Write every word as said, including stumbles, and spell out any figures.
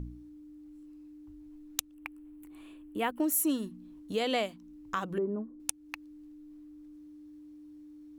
Yakusin yele ablenu.